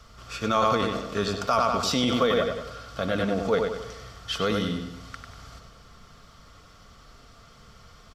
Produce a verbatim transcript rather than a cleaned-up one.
宣道会这是大埔信义会的在那里牧会，所以